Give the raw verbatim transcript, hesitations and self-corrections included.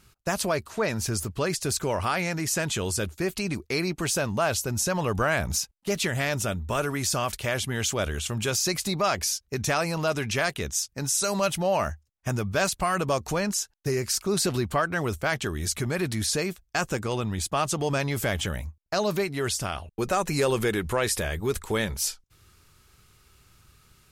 That's why Quince is the place to score high-end essentials at fifty to eighty percent less than similar brands. Get your hands on buttery soft cashmere sweaters from just sixty bucks, Italian leather jackets, and so much more. And the best part about Quince, they exclusively partner with factories committed to safe, ethical, and responsible manufacturing. Elevate your style without the elevated price tag with Quince.